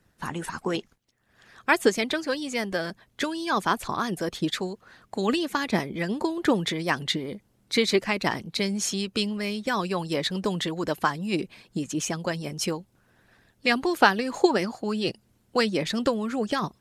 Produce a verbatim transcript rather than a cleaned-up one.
法律法规。而此前征求意见的中医药法草案则提出，鼓励发展人工种植养殖，支持开展珍稀濒危药用野生动植物的繁育以及相关研究。两部法律互为呼应，为野生动物入药